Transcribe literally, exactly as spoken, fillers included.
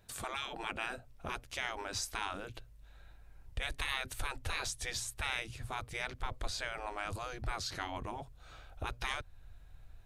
förlamade att gå med stöd. Detta är ett fantastiskt steg för att hjälpa personer med ryggmärgsskador att